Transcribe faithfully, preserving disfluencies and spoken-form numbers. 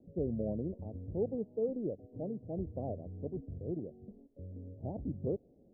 Tuesday morning, October thirtieth, twenty twenty-five. October thirtieth. Happy birthday.